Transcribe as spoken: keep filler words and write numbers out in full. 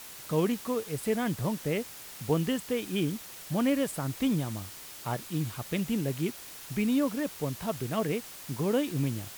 ᱠᱟᱹᱣᱰᱤ ᱠᱚ ᱮᱥᱮᱨᱟᱱ ᱰᱷᱚᱝᱛᱮ ᱵᱚᱱᱫᱮᱡ ᱛᱮ ᱤᱧ ᱢᱚᱱᱮᱨᱮ ᱥᱟᱹᱱᱛᱤᱧ ᱧᱟᱢᱟ ᱟᱨ ᱤᱧ ᱦᱟᱯᱮᱱ ᱫᱤᱱ ᱞᱟᱹᱜᱤᱫ ᱵᱤᱱᱤᱭᱳᱜ ᱨᱮ ᱯᱚᱱᱛᱷᱟ ᱵᱮᱱᱟᱣ ᱨᱮ ᱜᱚᱲᱚᱭ ᱤᱢᱟᱹᱧᱟ ᱾